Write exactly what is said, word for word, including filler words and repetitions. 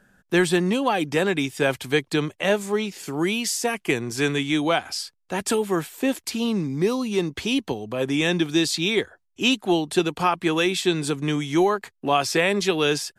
There's a new identity theft victim every three seconds in the U S That's over fifteen million people by the end of this year, equal to the populations of New York, Los Angeles,